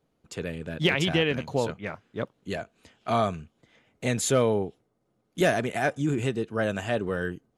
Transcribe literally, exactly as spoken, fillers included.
today that yeah he did in the quote so, yeah yep yeah um and so yeah I mean you hit it right on the head where